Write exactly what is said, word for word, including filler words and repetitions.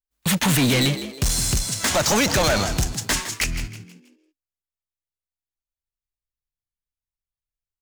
Vous pouvez y aller. Pas trop vite quand même.